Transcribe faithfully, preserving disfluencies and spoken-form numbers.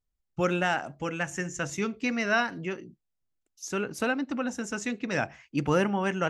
por la, por la sensación que me da, yo, sol, solamente por la sensación que me da, y poder moverlo